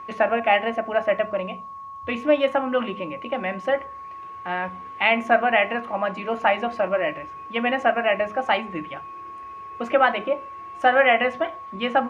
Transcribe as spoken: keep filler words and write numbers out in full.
Server का address है पूरा सेटअप करेंगे तो इसमें ये सब हम लोग लिखेंगे, ठीक है। मेमसेट and server address comma zero size of server address, ये मैंने सर्वर एड्रेस का साइज़ दे दिया। उसके बाद देखिए सर्वर एड्रेस में ये सब